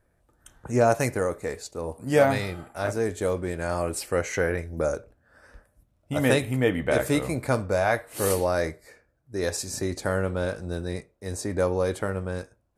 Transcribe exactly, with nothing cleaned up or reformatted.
Yeah, I think they're okay still. Yeah. I mean, Isaiah Joe being out is frustrating, but he I may think he may be back. If he though. can come back for like the S E C tournament and then the N C double A tournament,